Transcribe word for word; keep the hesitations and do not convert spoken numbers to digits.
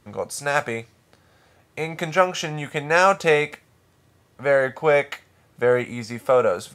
and call it snappy. In conjunction, you can now take very quick, very easy photos.